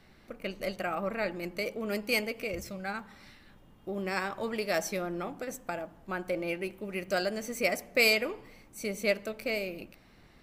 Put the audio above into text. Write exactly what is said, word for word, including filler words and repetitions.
porque el, el trabajo realmente uno entiende que es una, una obligación, ¿no? Pues para mantener y cubrir todas las necesidades, pero sí es cierto que